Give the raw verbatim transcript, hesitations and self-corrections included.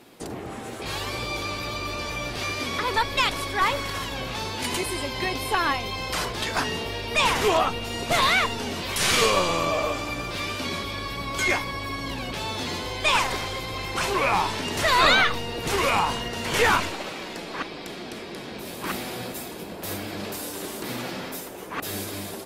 I'm up next, right? This is a good sign. There! There!